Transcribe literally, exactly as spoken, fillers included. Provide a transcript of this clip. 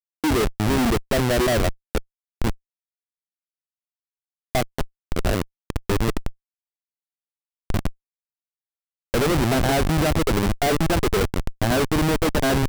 yerler var. Erzincan'da da bulun. Erzincan'da da bulun. Her durum yok. Erzincan'da